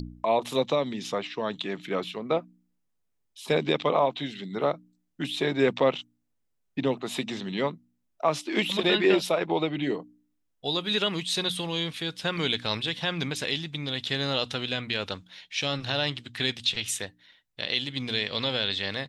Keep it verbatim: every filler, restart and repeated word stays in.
altı atan bir insan şu anki enflasyonda senede yapar altı yüz bin lira. üç senede yapar bir nokta sekiz milyon. Aslında üç Ama seneye bir kanka ev sahibi olabiliyor. olabilir ama üç sene sonra o evin fiyatı hem öyle kalmayacak hem de mesela elli bin lira kenara atabilen bir adam şu an herhangi bir kredi çekse ya elli bin lirayı ona vereceğine